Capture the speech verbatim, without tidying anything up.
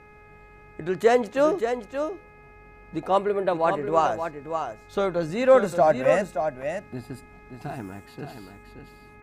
it will change to change to the complement of what it was. What it was. So it was zero so to start with. Start with. This is this time axis. Time axis.